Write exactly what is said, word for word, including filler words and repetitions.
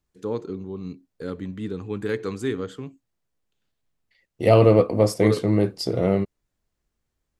dort irgendwo ein Airbnb dann holen, direkt am See, weißt du? Ja, oder wa- was denkst Oder, du mit, ähm,